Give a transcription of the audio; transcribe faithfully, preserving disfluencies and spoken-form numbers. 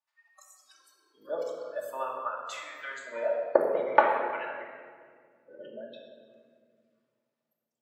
Yep, I fill out about two thirds of the way up. You can put it there.